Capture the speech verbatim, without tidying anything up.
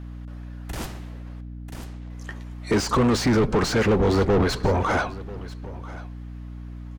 Es conocido por ser la voz de Bob Esponja.